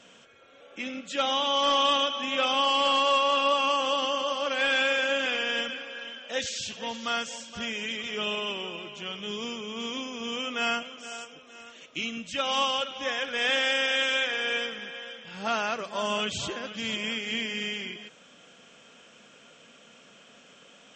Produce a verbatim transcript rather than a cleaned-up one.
اینجا دیار عشق و مستی و جنون است، اینجا دل هر عاشقی